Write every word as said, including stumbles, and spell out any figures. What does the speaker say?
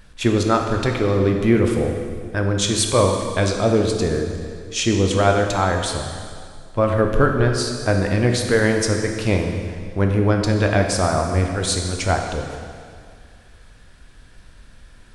She was not particularly beautiful, and when she spoke, as others did, she was rather tiresome. But her pertness and the inexperience of the king when he went into exile made her seem attractive.